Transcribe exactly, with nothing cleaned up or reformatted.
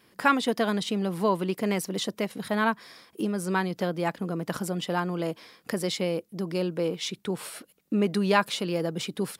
כמה שיותר אנשים לבוא ולהיכנס ולשתף וכן הלאה, עם הזמן יותר דייקנו גם את החזון שלנו לכזה שדוגל בשיתוף מדויק של ידע, בשיתוף